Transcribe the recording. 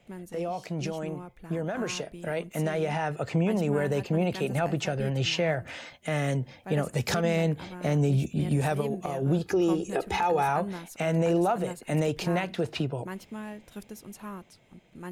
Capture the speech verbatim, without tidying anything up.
they all can join your membership, right? And now you have a community where they communicate and help each other and they share. And, you know, they come in and they, you have a, a weekly powwow and they love it and they connect with people.